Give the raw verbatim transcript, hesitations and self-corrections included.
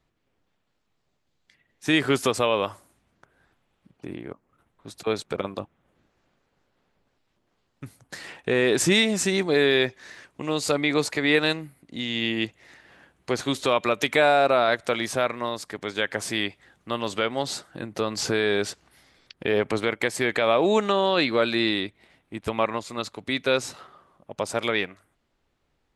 Sí, justo sábado. Digo, justo esperando. Eh, sí, sí, eh, unos amigos que vienen y pues justo a platicar, a actualizarnos, que pues ya casi no nos vemos. Entonces, eh, pues ver qué ha sido de cada uno, igual y, y tomarnos unas copitas, a pasarla bien.